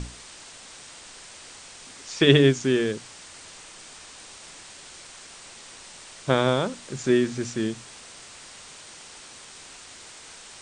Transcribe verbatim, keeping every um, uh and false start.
Sí, sí. Ajá, sí, sí, sí.